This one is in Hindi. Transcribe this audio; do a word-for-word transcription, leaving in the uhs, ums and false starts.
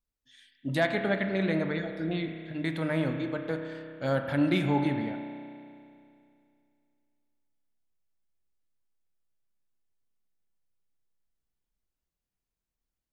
जैकेट वैकेट नहीं लेंगे भैया, इतनी ठंडी तो नहीं होगी, बट ठंडी होगी भैया।